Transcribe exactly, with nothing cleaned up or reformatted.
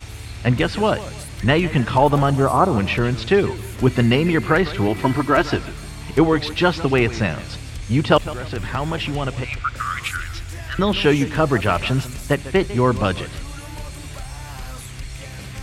And guess what? Now you can call them on your auto insurance too, with the Name Your Price tool from Progressive. It works just the way it sounds. You tell Progressive how much you want to pay for car insurance, and they'll show you coverage options that fit your budget.